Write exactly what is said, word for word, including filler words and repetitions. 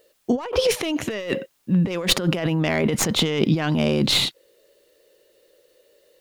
Why do you think that they were still getting married at such a young age?